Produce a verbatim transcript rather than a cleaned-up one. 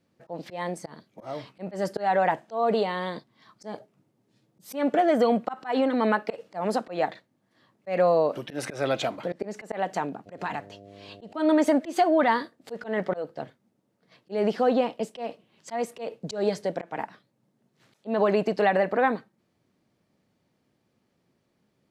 confianza. Wow. Empecé a estudiar oratoria. O sea, siempre desde un papá y una mamá que te vamos a apoyar. Pero... Tú tienes que hacer la chamba. Pero tienes que hacer la chamba, prepárate. Y cuando me sentí segura, fui con el productor. Y le dije, oye, es que, ¿sabes qué? Yo ya estoy preparada. Y me volví titular del programa.